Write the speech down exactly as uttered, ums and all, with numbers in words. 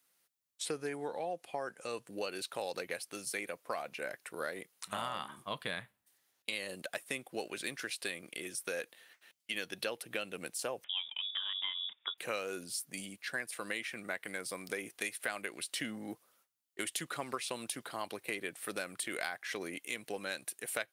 So they were all part of what is called, I guess, the Zeta Project, right? Ah, um, okay. And I think what was interesting is that, you know, the Delta Gundam itself, because the transformation mechanism, they, they found it was too, it was too cumbersome, too complicated for them to actually implement effect,